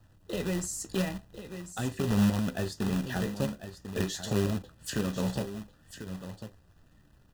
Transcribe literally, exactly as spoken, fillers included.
It was, yeah, it was... I feel the mum is the main character, as the main it's character. told through her daughter, through her daughter.